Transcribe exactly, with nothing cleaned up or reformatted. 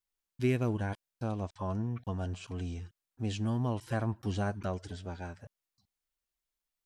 Ve a beurar-se a la font com en solia, mes no amb el ferm posat d'altres vegades.